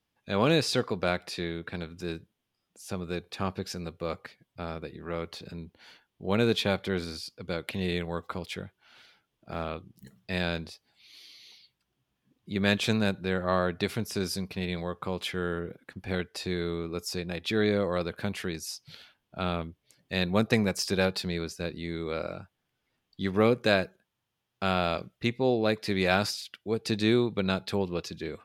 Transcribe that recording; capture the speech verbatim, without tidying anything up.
I want to circle back to kind of the some of the topics in the book uh, that you wrote, and one of the chapters is about Canadian work culture, uh, and you mentioned that there are differences in Canadian work culture compared to, let's say, Nigeria or other countries. Um, and one thing that stood out to me was that you uh, you wrote that uh, people like to be asked what to do, but not told what to do.